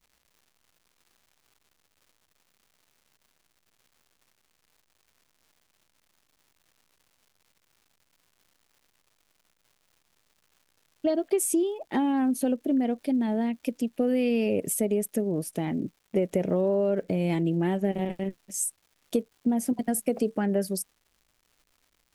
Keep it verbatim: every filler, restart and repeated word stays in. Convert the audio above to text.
Claro que sí. Ah, solo primero que nada, ¿qué tipo de series te gustan? ¿De terror, eh, animadas? ¿Qué, más o menos qué tipo andas buscando?